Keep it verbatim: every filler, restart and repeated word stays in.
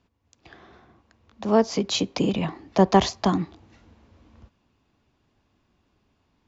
двадцать четыре татарстан